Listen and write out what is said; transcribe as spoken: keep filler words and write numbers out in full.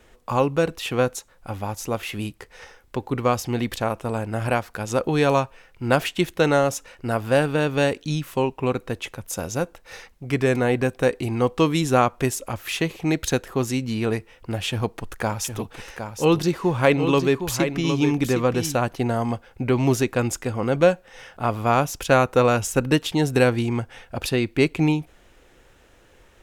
Albert Švec a Václav Švík. Pokud vás, milí přátelé, nahrávka zaujala, navštivte nás na w w w tečka i folklore tečka c z, kde najdete i notový zápis a všechny předchozí díly našeho podcastu. podcastu. Oldřichu Heindlovi připíjím k devadesátinám do muzikantského nebe a vás, přátelé, srdečně zdravím a přeji pěkný